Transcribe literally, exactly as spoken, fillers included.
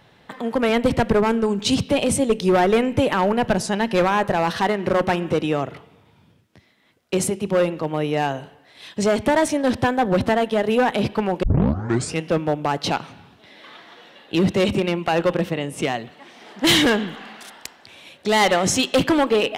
Un comediante está probando un chiste, es el equivalente a una persona que va a trabajar en ropa interior. Ese tipo de incomodidad. O sea, estar haciendo stand-up o estar aquí arriba es como que me siento en bombacha. Y ustedes tienen palco preferencial. Claro, sí, es como que